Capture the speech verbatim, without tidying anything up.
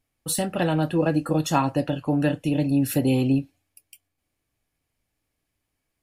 sempre la natura di crociate per convertire gli infedeli.